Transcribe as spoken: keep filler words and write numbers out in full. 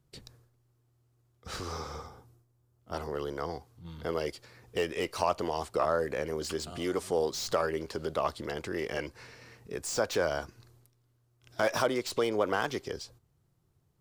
I don't really know. Mm. And like, it, it caught them off guard, and it was this oh. beautiful starting to the documentary. And it's such a, how do you explain what magic is?